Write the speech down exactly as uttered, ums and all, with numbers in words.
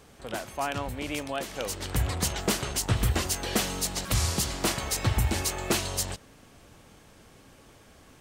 for that final medium wet coat.